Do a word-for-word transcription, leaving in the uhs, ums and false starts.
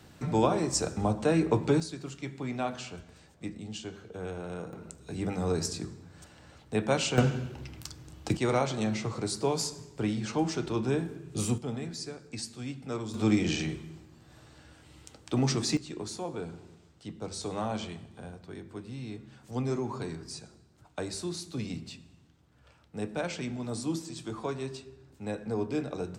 Відбувається, Матей описує трошки по-інакше від інших е, євангелистів. Найперше, таке враження, що Христос, приїхавши туди, зупинився і стоїть на роздоріжжі. Тому що всі ті особи, ті персонажі е, тої події, вони рухаються, а Ісус стоїть. Найперше йому назустріч виходять не, не один, але